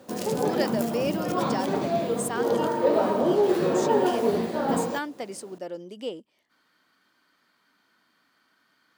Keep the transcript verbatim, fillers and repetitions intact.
ದೂರದ ಬೇರೊಂದು ಜಾಗದಲ್ಲಿ ಸಾಂಕೇತಿಕವಾಗಿ ಋಷಿಯನ್ನು ಹಸ್ತಾಂತರಿಸುವುದರೊಂದಿಗೆ